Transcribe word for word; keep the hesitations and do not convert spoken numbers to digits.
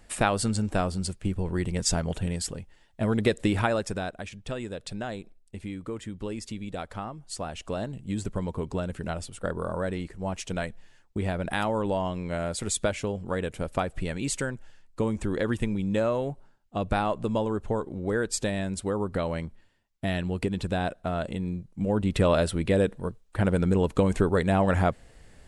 thousands and thousands of people reading it simultaneously. And we're going to get the highlights of that. I should tell you that tonight, if you go to blazetv.com slash Glenn, use the promo code Glenn if you're not a subscriber already. You can watch tonight. We have an hour-long uh, sort of special right at uh, five p.m. Eastern, going through everything we know about the Mueller report, where it stands, where we're going, and we'll get into that uh, in more detail as we get it. We're kind of in the middle of going through it right now. We're going to have